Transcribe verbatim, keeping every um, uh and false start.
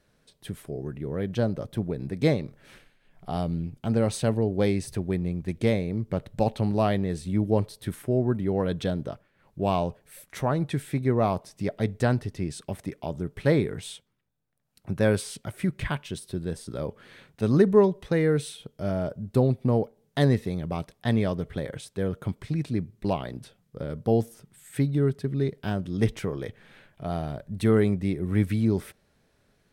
to forward your agenda, to win the game. Um, and there are several ways to winning the game, but bottom line is you want to forward your agenda while f- trying to figure out the identities of the other players. There's a few catches to this, though. The liberal players uh, don't know anything about any other players. They're completely blind, uh, both figuratively and literally, uh, during the reveal.